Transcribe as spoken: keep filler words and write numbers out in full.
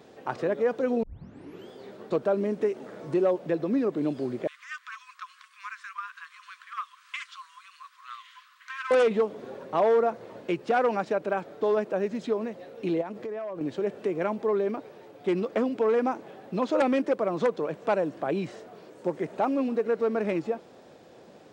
hacer aquellas preguntas totalmente de la, del dominio de la opinión pública. Aquellas preguntas un poco más reservadas las haríamos en privado, eso lo habíamos acordado. Pero ellos ahora echaron hacia atrás todas estas decisiones y le han creado a Venezuela este gran problema, que no, es un problema no solamente para nosotros, es para el país, porque estamos en un decreto de emergencia